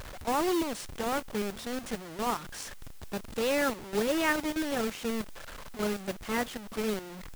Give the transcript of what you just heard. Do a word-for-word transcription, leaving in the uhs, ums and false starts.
all this dark waves into the rocks, but there, way out in the ocean, was the patch of green.